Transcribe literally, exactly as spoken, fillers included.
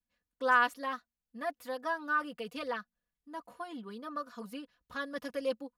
ꯀ꯭ꯂꯥꯁꯂꯥ ꯅꯠꯇ꯭ꯔꯒ ꯉꯥꯒꯤ ꯀꯩꯊꯦꯜꯂꯥ? ꯅꯈꯣꯏ ꯂꯣꯏꯅꯃꯛ ꯍꯧꯖꯤꯛ ꯐꯥꯟ ꯃꯊꯛꯇ ꯂꯦꯞꯄꯨ!